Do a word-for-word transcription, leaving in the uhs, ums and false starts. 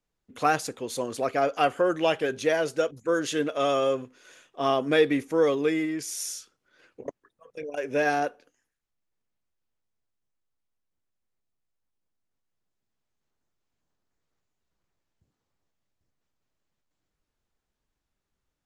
classical songs. Like I, I've heard like a jazzed up version of uh, maybe For Elise or something like that.